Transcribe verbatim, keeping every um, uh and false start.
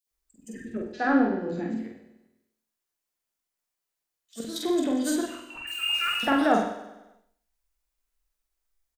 就是扭蛋的那种感觉。不是冲一冲，就是大不了